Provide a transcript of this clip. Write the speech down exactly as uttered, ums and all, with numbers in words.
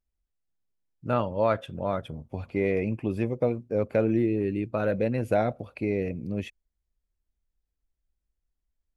Não, ótimo, ótimo, porque inclusive eu quero, eu quero lhe, lhe parabenizar, porque nos